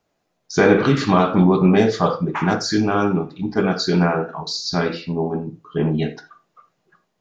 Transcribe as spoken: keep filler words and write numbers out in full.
Seine Briefmarken wurden mehrfach mit nationalen und internationalen Auszeichnungen prämiert.